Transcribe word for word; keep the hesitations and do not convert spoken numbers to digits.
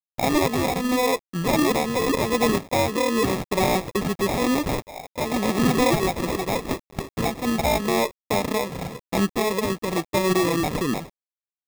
أنا جامد أنا أجد نستخدم nuestras instituciones para sembrado terrestre en todo el territorio nacional.